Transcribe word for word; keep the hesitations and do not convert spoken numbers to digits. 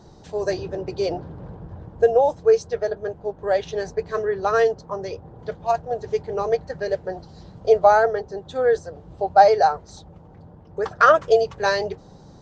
before they even begin. The Northwest Development Corporation has become reliant on the Department of Economic Development, Environment and Tourism for bailouts, without any planned